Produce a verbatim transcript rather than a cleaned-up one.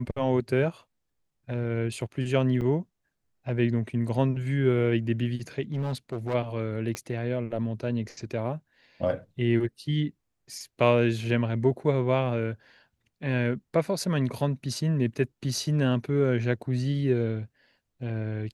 un peu en hauteur, euh, sur plusieurs niveaux, avec donc une grande vue euh, avec des baies vitrées immenses pour voir euh, l'extérieur, la montagne, et cetera. Ouais. Et aussi, c'est pas- j'aimerais beaucoup avoir, euh, euh, pas forcément une grande piscine, mais peut-être piscine un peu euh, jacuzzi, euh, euh,